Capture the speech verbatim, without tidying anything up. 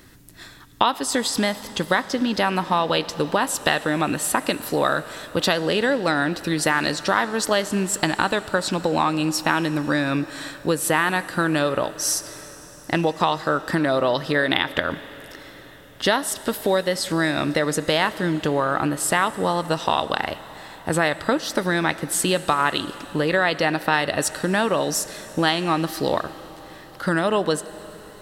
Officer Smith directed me down the hallway to the west bedroom on the second floor, which I later learned through Xana's driver's license and other personal belongings found in the room was Xana Kernodle's, and we'll call her Kernodle hereinafter. Just before this room, there was a bathroom door on the south wall of the hallway. As I approached the room, I could see a body, later identified as Kernodle's, laying on the floor. Kernodle was